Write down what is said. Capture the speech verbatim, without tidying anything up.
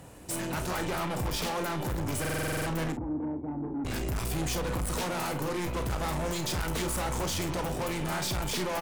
حتی اگه همه خوشحالم کنیم گذرم نمیکنیم تفهیم شده کاسه خوره هر گوری با توهم این چندی و سرخوشیم تا بخوریم هر شمشیر